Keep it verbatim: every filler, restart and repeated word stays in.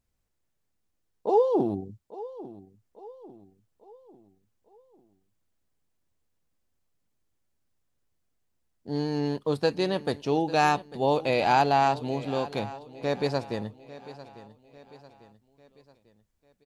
Uh, uh, uh, uh, uh. Mm, ¿usted tiene Mm, ¿usted tiene pechuga, po- eh, pechuga, alas, pollo, muslo? ¿Qué? alas, ¿Qué muslo, piezas qué? tiene? ¿Qué piezas tiene? ¿Qué piezas tiene? ¿Qué piezas tiene?